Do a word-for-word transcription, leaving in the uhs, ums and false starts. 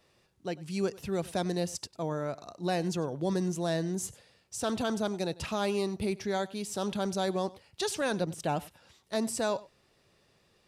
like view it through a feminist or a lens or a woman's lens. Sometimes I'm going to tie in patriarchy. Sometimes I won't. Just random stuff. And so